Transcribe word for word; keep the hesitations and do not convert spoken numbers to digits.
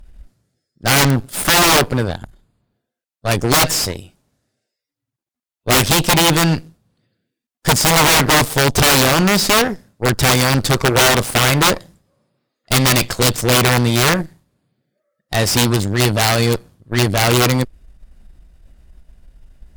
I'm fully open to that. Like, let's see. Like, he could even, could Syndergaard go full Taillon this year, where Taillon took a while to find it, and then it clicked later in the year, as he was reevalu- reevaluating it?